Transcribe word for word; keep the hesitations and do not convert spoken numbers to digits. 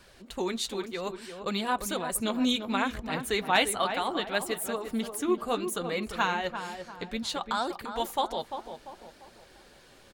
Tonstudio. Und ich habe sowas noch nie gemacht. Also ich weiß auch gar nicht, was jetzt so auf mich zukommt, so mental. Ich bin schon arg überfordert.